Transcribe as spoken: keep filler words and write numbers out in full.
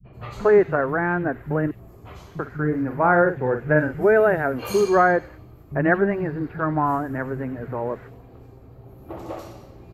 It's Iran that's blamed for creating a virus, or it's Venezuela having food riots, and everything is in turmoil and everything is all up.